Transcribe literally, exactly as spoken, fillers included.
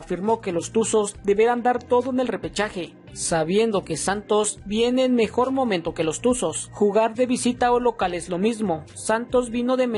afirmó que los Tuzos deberán dar todo en el repechaje, sabiendo que Santos viene en mejor momento que los Tuzos. Jugar de visita o local es lo mismo. Santos vino de